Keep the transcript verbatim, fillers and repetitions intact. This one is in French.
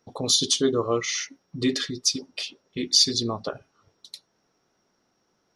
sont constitués de roches détritiques et sédimentaires.